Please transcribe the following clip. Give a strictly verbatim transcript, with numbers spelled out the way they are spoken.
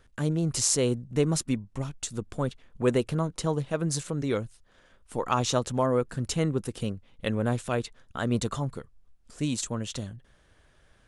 I mean to say, they must be brought to the point where they cannot tell the heavens from the earth. For I shall tomorrow contend with the king, and when I fight, I mean to conquer. Please to understand."